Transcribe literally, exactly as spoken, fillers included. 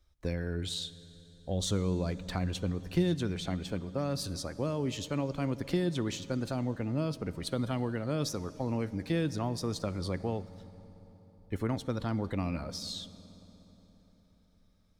there's also like time to spend with the kids, or there's time to spend with us, and it's like, well, we should spend all the time with the kids, or we should spend the time working on us, but if we spend the time working on us, then we're pulling away from the kids and all this other stuff. And it's like, well, if we don't spend the time working on us,